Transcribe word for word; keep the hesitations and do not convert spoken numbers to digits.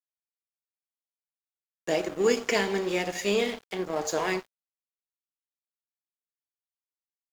By de boei kamen Hearrenfean en Wâldsein